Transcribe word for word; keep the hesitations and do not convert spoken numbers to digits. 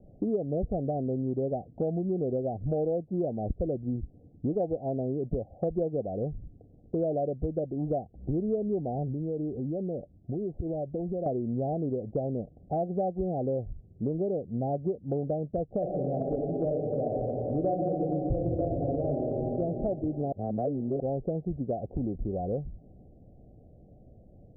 ဒီရဲ့မဲဆန္ဒနယ်မြေတွေကကော်မူမြို့နယ်တွေကမော်တော်ကြီးရမှာဆက်လက်ပြီးရွေးကောက်ပွဲအောင်နိုင်ရေးအတွက်ဟောပြောခဲ့ပါတယ်။တရားလာတဲ့ပြည်သက်တူကဗီဒီယိုမျိုးမှာလူငယ်တွေအရက်နဲ့မွေးစေဝါသုံးကြတာတွေများနေတဲ့အကြောင်းနဲ့အားကစားကွင်းကလည်းလွန်ခဲ့တဲ့နာဂစ်မုံတိုင်းတက်ဆက်နေတာကိုပြောပြတာ။ဒီတော့ဒီပြန်ဆက်ပြီးလာမိုင်းလေးကောင်းဆန်းစုကြည်ကအခုလိုဖြေပါတယ်။